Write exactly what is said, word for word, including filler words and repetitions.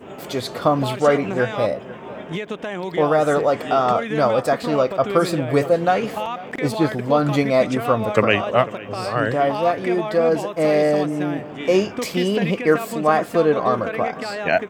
just comes right at your head. Or rather, like, uh, no, it's actually like a person with a knife is just lunging at you from the crowd. Uh, he dives at you, does an eighteen hit your flat-footed armor class. Yeah.